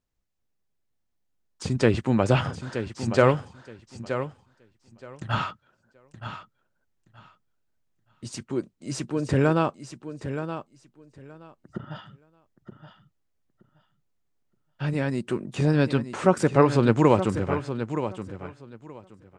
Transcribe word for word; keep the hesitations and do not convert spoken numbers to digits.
진짜 이십 분 맞아? 진짜 이십 분 진짜로? 맞아? 진짜로? 진짜로? 아, 아, 이십 분, 이십 분 될라나? 이십 분 될라나? 이십 분 될라나? 아니, 아니, 좀, 기사님한테 좀 풀악세 밟을 수 없냐 물어봐 좀 제발. 밟을 수 없냐 물어봐 좀 제발.